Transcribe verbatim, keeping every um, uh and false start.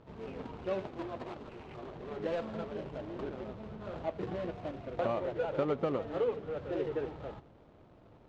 चलो चलो